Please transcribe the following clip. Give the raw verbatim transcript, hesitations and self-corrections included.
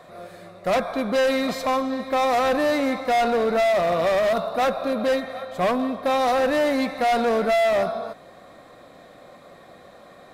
কাটবে শঙ্কার এই কালো রাত, কাটবে শঙ্কার এই কালো রাত।